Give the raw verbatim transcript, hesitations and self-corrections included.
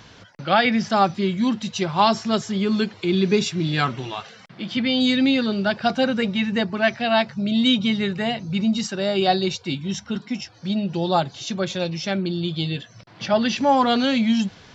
Gayri safi yurt içi hasılası yıllık elli beş milyar dolar. iki bin yirmi yılında Katar'ı da geride bırakarak milli gelirde birinci sıraya yerleşti. yüz kırk üç bin dolar kişi başına düşen milli gelir. Çalışma oranı yüzde